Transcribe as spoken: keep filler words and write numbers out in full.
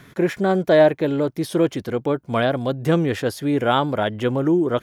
कृष्णान तयार केल्लो तिसरो चित्रपट म्हळ्यार मध्यम यशस्वी राम राज्यमलू र.